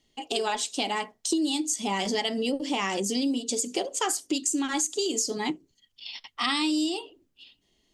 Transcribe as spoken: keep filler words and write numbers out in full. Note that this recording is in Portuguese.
Eu acho que era quinhentos reais ou era mil reais o limite, assim, porque eu não faço Pix mais que isso, né? Aí